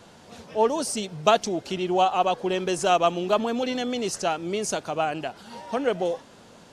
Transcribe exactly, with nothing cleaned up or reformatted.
oluusi batuukirirwa abakulembeze abamu nga mwe muli ne Minisita Minsa Kabanda. Honorable